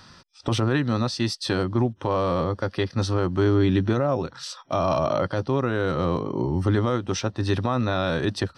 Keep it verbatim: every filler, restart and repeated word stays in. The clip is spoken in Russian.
В то же время у нас есть группа, как я их называю, боевые либералы, которые выливают ушаты дерьма на этих